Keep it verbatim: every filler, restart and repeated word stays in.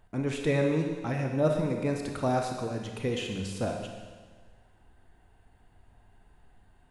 Understand me, I have nothing against a classical education as such.